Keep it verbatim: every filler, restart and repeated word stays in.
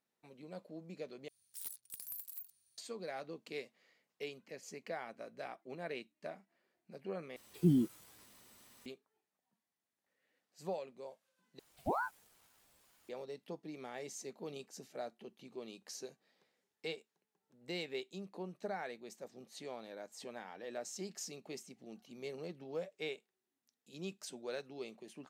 di una cubica dobbiamo stesso grado che è intersecata da una retta, naturalmente sì. Svolgo, abbiamo detto prima, S con X fratto T con X, e deve incontrare questa funzione razionale, l'asse X in questi punti, meno uno e due, e in X uguale a due in quest'ultimo